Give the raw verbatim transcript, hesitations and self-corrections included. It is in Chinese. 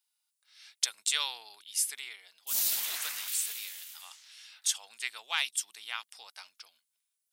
拯救以色列人或者是部分的以色列人哈，从这个外族的压迫当中